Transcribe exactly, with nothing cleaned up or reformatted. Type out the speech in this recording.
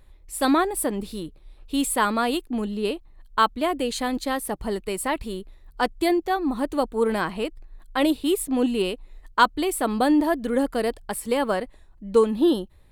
समान संधी ही सामायिक मूल्ये आपल्या देशांच्या सफलतेसाठी अत्यंत महत्त्वपूर्ण आहेत आणि हीच मूल्ये आपले संबंध दृढ करत असल्यावर दोन्ही